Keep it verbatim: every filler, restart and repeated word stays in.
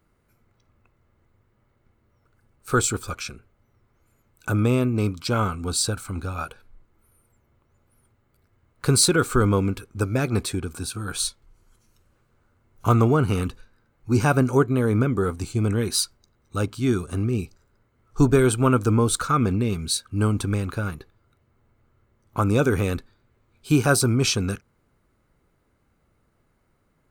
First reflection. A man named John was sent from God. Consider for a moment the magnitude of this verse. On the one hand, we have an ordinary member of the human race, like you and me, who bears one of the most common names known to mankind. On the other hand, he has a mission that